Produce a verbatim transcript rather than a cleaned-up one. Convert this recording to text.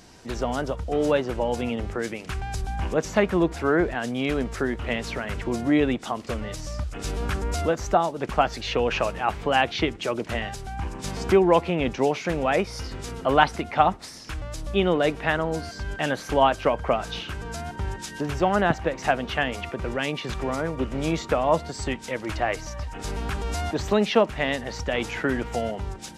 Designs are always evolving and improving. Let's take a look through our new improved pants range. We're really pumped on this. Let's start with the classic Sure Shot, our flagship jogger pant. Still rocking a drawstring waist, elastic cuffs, inner leg panels, and a slight drop crutch. The design aspects haven't changed, but the range has grown with new styles to suit every taste. The slingshot pant has stayed true to form.